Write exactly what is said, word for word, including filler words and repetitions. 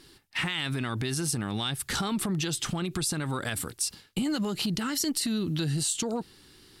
have in our business, in our life, come from just twenty percent of our efforts. In the book, he dives into the historical